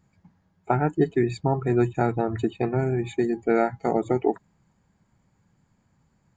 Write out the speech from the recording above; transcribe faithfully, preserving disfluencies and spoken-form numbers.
فقط یک ریسمان پیدا کردم که کنار ریشۀ درخت آزاد افتاده بود.